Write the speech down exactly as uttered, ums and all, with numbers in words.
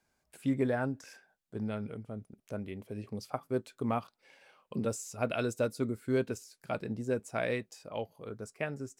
viel gelernt, bin dann irgendwann dann den Versicherungsfachwirt gemacht und das hat alles dazu geführt, dass grad in dieser Zeit auch, äh, das Kernsystem